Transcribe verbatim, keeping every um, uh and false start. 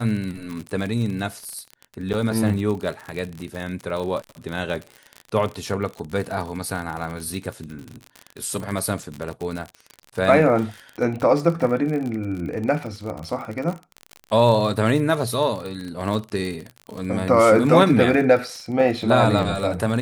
تمارين النفس اللي هو مثلا امم يوجا، الحاجات دي فاهم، تروق دماغك، تقعد تشرب لك كوبايه قهوه مثلا على مزيكا في ال- الصبح مثلا في البلكونه، فاهم. ايوه، انت انت قصدك تمارين ال- النفس بقى، صح كده؟ اه تمارين النفس، اه ال- انا قلت ايه؟ الم- انت مش انت قلت المهم تمارين يعني. نفس، ماشي، ما لا علينا لا لا فعلا. تمارين